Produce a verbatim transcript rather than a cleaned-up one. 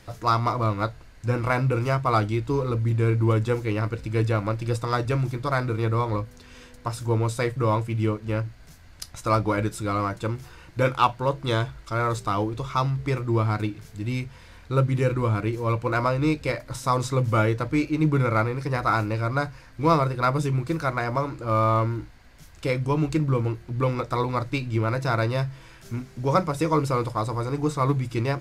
lama banget. Dan rendernya apalagi itu lebih dari dua jam, kayaknya hampir tiga jaman, tiga setengah jam mungkin tuh rendernya doang loh. Pas gue mau save doang videonya setelah gue edit segala macem. Dan uploadnya kalian harus tahu itu hampir dua hari. Jadi lebih dari dua hari. Walaupun emang ini kayak sounds lebay, tapi ini beneran, ini kenyataannya. Karena gue gak ngerti kenapa sih, mungkin karena emang um, kayak gue mungkin belum belum terlalu ngerti gimana caranya. Gue kan pasti kalau misalnya untuk Last of Us ini gue selalu bikinnya